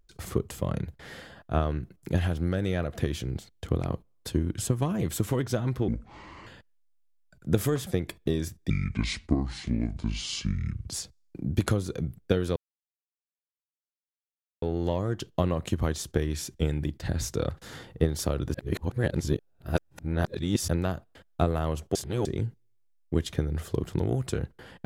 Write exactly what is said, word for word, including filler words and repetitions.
foot fine. Um, it has many adaptations to allow it to survive. So, for example, the first thing is the dispersal of the seeds, because there's a large unoccupied space in the testa inside of the and that allows buoyancy, which can then float on the water.